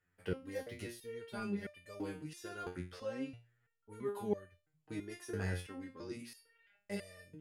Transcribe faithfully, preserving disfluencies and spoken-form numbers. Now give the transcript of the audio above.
to, we have to get studio time. We have to go in, we set up, we play, we record, we mix and master, we release. And